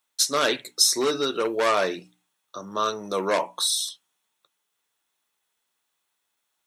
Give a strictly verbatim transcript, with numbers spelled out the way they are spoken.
Snake slithered away among the rocks.